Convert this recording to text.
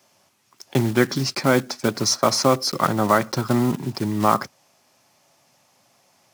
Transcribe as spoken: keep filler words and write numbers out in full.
In Wirklichkeit wird das Wasser zu einer weiteren den Markt